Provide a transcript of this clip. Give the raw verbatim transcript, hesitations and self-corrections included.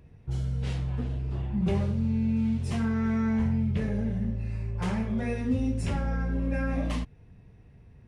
บนทางเดินอาจไม่มีทางใด